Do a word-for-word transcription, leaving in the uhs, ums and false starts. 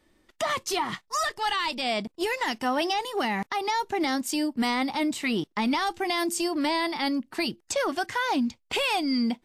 Gotcha! Look what I did! You're not going anywhere. I now pronounce you man and tree. I now pronounce you man and creep. Two of a kind. Pinned!